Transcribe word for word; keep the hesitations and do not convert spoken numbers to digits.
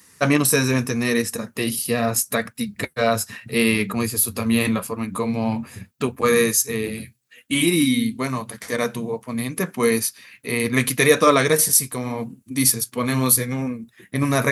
También ustedes deben tener estrategias, tácticas, eh, como dices tú también, la forma en cómo tú puedes eh, ir y, bueno, atacar a tu oponente, pues eh, le quitaría toda la gracia si, como dices, ponemos en un, en una